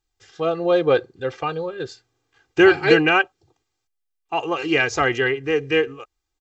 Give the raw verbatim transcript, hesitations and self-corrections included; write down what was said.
fun way, but they're finding ways. They're I, they're I, not. Oh, yeah, sorry, Jerry. They're, they're